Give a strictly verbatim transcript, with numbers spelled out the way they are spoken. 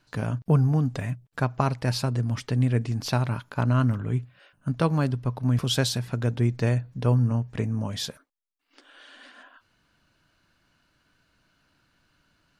că un munte, ca partea sa de moștenire din țara Canaanului, întocmai după cum îi fusese făgăduit de Domnul prin Moise.